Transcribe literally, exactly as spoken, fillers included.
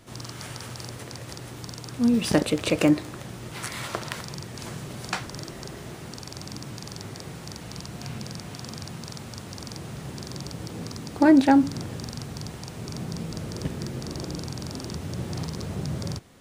Oh, you're such a chicken. Go on, jump.